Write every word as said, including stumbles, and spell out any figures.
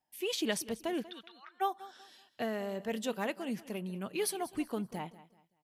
difficile aspettare il tuo turno eh, per giocare con il trenino. Io sono qui con te.